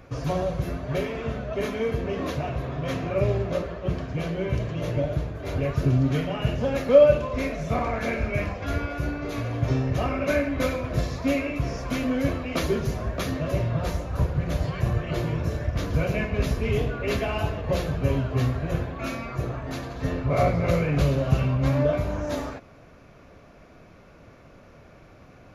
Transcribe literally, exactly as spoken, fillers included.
Gemütlichkeit mit Ruhe und Gemütlichkeit lässt du den Alltag und die Sorgen weg. Und wenn du stets gemütlich bist und etwas appetitlich ist, dann nimm es dir egal von welchem Fleck. Was soll ich noch anders?